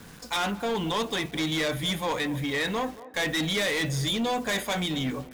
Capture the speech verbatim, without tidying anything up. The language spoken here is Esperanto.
Ankaŭ notoj pri lia vivo en Vieno kaj de lia edzino kaj familio.